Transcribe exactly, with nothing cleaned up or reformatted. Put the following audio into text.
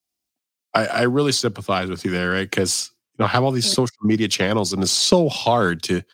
I, I really sympathize with you there, right? Because you know, have all these social media channels, and it's so hard to